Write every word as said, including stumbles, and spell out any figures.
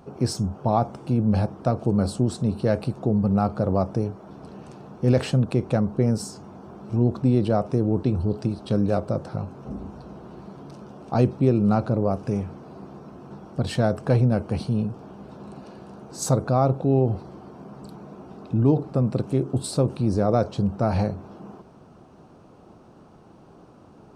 इस बात की महत्ता को महसूस नहीं किया कि कुंभ ना करवाते, इलेक्शन के कैंपेन्स रोक दिए जाते, वोटिंग होती चल जाता था, आईपीएल ना करवाते, पर शायद कहीं ना कहीं सरकार को लोकतंत्र के उत्सव की ज़्यादा चिंता है